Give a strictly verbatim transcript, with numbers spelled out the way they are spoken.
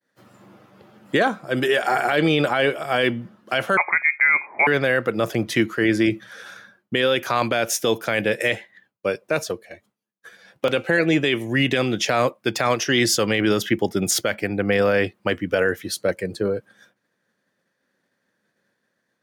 Yeah, I mean, I, mean, I, I, I've heard here and there, but nothing too crazy. Melee combat's still kind of eh, but that's okay. But apparently they've redone the ch- the talent trees, so maybe those people didn't spec into Melee. Might be better if you spec into it.